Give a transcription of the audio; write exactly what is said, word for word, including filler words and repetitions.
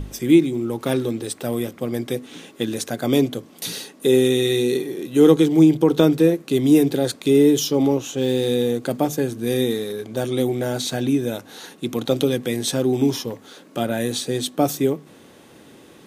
civil y un local donde está hoy actualmente el destacamento. Eh, yo creo que es muy importante que mientras que somos eh, capaces de darle una salida y por tanto de pensar un uso para ese espacio,